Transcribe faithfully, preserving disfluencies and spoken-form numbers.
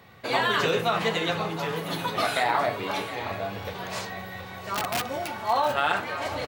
Không bị chửi phải không? Giới thiệu cho có bị chửi. Cái áo này bị. Trời ơi, hả?